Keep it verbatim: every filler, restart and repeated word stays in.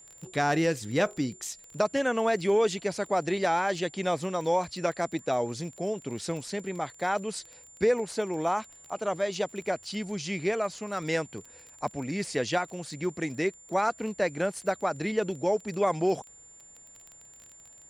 bancárias via Pix. Datena, não é de hoje que essa quadrilha age aqui na zona norte da capital. Os encontros são sempre marcados pelo celular através de aplicativos de relacionamento. A polícia já conseguiu prender quatro integrantes da quadrilha do golpe do amor.